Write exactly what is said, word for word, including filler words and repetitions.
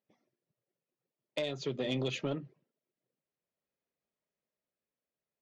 answered the Englishman.